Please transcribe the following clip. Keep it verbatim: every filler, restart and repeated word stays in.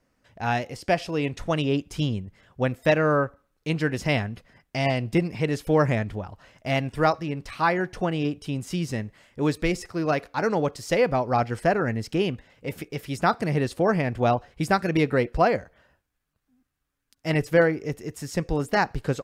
uh, especially in twenty eighteen when Federer injured his hand and didn't hit his forehand well. And throughout the entire twenty eighteen season, it was basically like, I don't know what to say about Roger Federer and his game. If, if he's not going to hit his forehand well, he's not going to be a great player. And it's very, it's, it's as simple as that, because